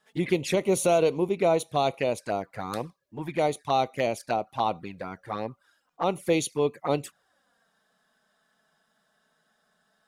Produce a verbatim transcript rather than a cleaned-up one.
You can check us out at movie guys podcast dot com, movie guys podcast dot podbean dot com, on Facebook, on Twitter.